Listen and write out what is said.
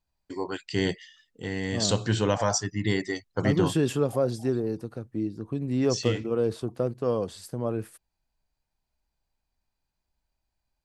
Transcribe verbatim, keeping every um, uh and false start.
perché eh, sto Ah. più sulla fase di rete, Ah, tu capito? sei sulla fase di rete, ho capito. Quindi io per- Sì. dovrei soltanto sistemare il